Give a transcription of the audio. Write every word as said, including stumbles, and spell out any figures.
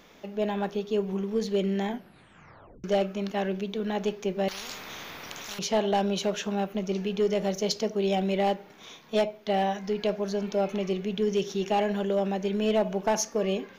দেখবেন, আমাকে কেউ ভুল বুঝবেন না। যদি একদিন কারো ভিডিও না দেখতে পারি, ইনশাআল্লাহ আমি সব সময় আপনাদের ভিডিও দেখার চেষ্টা করি। আমি রাত একটা দুইটা পর্যন্ত আপনাদের ভিডিও দেখি, কারণ হলো আমাদের মেয়ের আব্বু কাজ করে।